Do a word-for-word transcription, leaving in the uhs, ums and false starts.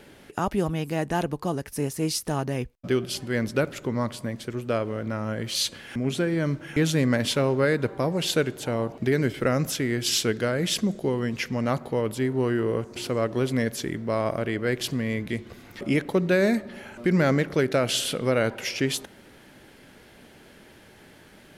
apjomīgai darbu kolekcijas izstādei. divdesmit viens darbs, ko mākslinieks ir uzdāvinājis muzejam, iezīmē savu veidu pavasari caur Dienvidu Francijas gaismu, ko viņš Monako dzīvojot savā glezniecībā arī veiksmīgi iekodē. Pirmajā mirklī tās varētu šķist